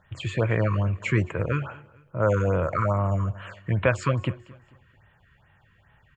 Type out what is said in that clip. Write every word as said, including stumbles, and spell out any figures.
tu serais un trader, euh, un, une personne qui